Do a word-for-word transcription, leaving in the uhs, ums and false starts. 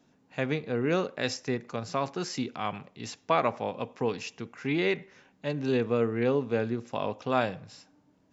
having a real estate consultancy arm is part of our approach to create and deliver real value for our clients